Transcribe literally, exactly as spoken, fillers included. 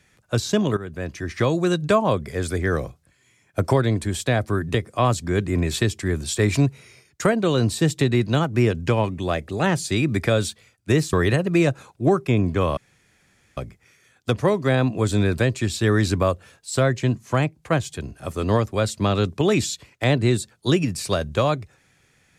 a similar adventure show with a dog as the hero. According to staffer Dick Osgood in his history of the station, Trendle insisted it not be a dog like Lassie because this story it had to be a working dog. The program was an adventure series about Sergeant Frank Preston of the Northwest Mounted Police and his lead sled dog,